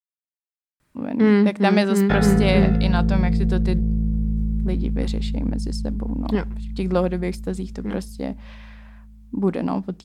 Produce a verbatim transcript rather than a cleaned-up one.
Mm, tak tam mm, je zase mm, prostě mm, i na tom, jak si to ty lidi vyřeší mezi sebou. No. V těch dlouhodobých vztazích to prostě bude, no, po té